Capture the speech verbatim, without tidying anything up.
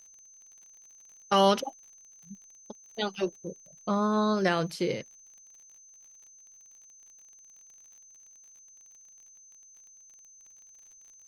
哦，这样就可以了哦，了解。